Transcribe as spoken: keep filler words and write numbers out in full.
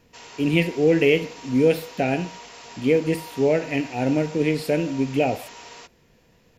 In his old age, Weohstan gave this sword and armor to his son Wiglaf.